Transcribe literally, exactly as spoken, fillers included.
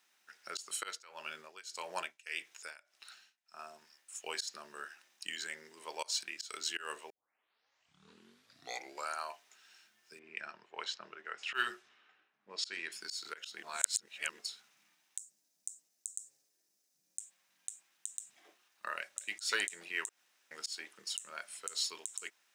as the first element in the list, I'll want to gate that um, voice number using the velocity. So zero velocity will allow the um, voice number to go through. We'll see if this is actually nice and chems. Alright, so you can hear the sequence from that first little click